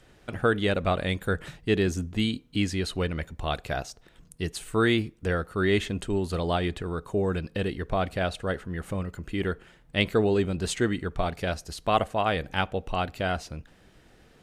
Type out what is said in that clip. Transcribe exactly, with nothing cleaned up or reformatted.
Haven't heard yet about Anchor, it is the easiest way to make a podcast. It's free. There are creation tools that allow you to record and edit your podcast right from your phone or computer. Anchor will even distribute your podcast to Spotify and Apple Podcasts and